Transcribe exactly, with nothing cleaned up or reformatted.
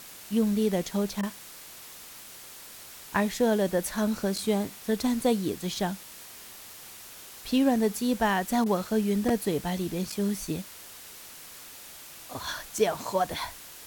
用力地抽插，而射了的苍和轩则站在椅子上，疲软的鸡巴在我和云的嘴巴里边休息。哦，贱货的，